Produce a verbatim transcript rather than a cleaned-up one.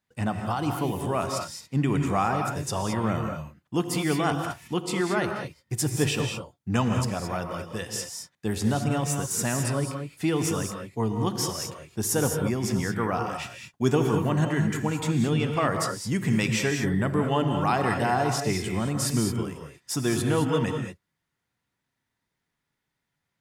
and a body full of rust into a drive that's all your own. Look to your left. Look to your right. It's official. No one's got a ride like this. There's nothing else that sounds like, feels like, or looks like the set of wheels in your garage. With over one hundred twenty-two million parts, you can make sure your number one ride or die stays running smoothly. So there's no limit